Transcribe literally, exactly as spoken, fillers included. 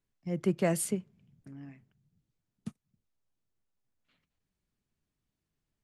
Elle était cassée. Ouais.